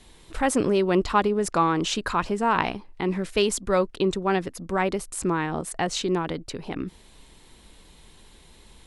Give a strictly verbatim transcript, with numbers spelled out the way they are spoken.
Presently, when Toddy was gone, she caught his eye, and her face broke into one of its brightest smiles as she nodded to him.